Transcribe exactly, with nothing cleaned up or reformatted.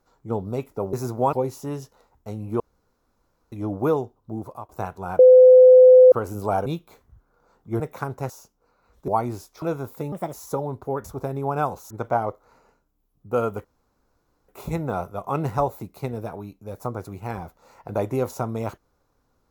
You'll make the this is one choices, and you'll you will move up that ladder. Person's ladder. You're in a contest. Why is one of the things that is so important with anyone else? It's about the the kinna, the unhealthy kinna that we that sometimes we have, and the idea of sameach